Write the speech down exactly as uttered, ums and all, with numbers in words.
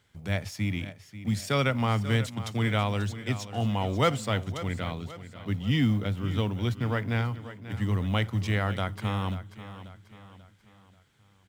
that C D. We sell it at my events for twenty dollars. It's on my website for twenty dollars. But you, as a result of listening right now, if you go to michael j r dot com,